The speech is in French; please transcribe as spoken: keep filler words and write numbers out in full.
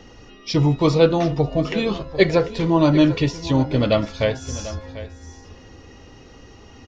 Je vous poserai donc, pour conclure, exactement la même question que Madame Fraysse.